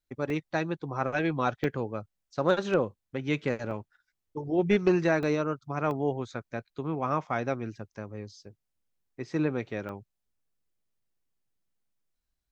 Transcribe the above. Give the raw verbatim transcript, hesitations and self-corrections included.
पर एक टाइम में तुम्हारा भी मार्केट होगा। समझ रहे हो मैं ये कह रहा हूँ। तो वो भी मिल जाएगा यार, और तुम्हारा वो हो सकता है, तो तुम्हें वहां फायदा मिल सकता है भाई उससे। इसीलिए मैं कह रहा हूँ।